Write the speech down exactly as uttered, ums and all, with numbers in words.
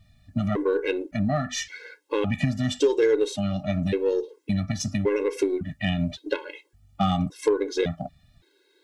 November and, and March, uh, because they're still there in the soil and they will, you know, basically run out of food and die, um, for an example.